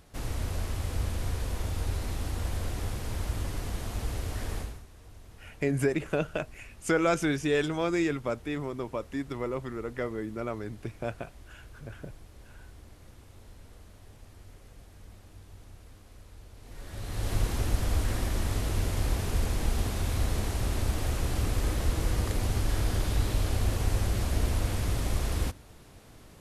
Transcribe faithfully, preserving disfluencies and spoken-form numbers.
En serio, solo asocié el mono y el Fatih. Mono Fatih fue lo primero que me vino a la mente.